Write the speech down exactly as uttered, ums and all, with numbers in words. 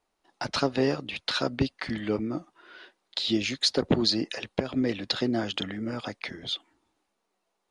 À travers du trabéculum qui est juxtaposé, elle permet le drainage de l'humeur aqueuse.